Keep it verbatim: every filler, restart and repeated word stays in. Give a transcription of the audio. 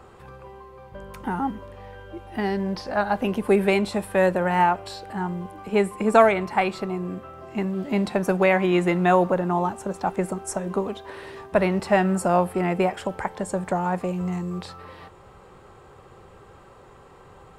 Um, and uh, I think if we venture further out, um, his, his orientation in, in, in terms of where he is in Melbourne and all that sort of stuff isn't so good. But in terms of, you know, the actual practice of driving and